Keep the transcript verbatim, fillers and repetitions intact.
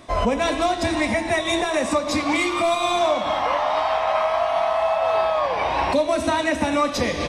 Buenas noches, mi gente linda de Xochimilco. ¿Cómo están esta noche?